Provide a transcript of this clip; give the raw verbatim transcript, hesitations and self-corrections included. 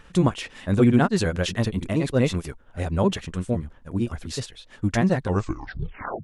too much, and though you do not deserve that I should enter into any explanation with you, I have no objection to inform you that we are three sisters who transact our affairs.